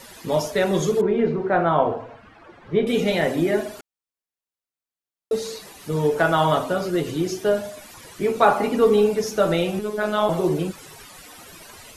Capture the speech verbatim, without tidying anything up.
Nós temos o Luiz do canal Vida Engenharia, do canal Natanzo Legista, e o Patrick Domingues também do canal Domingues.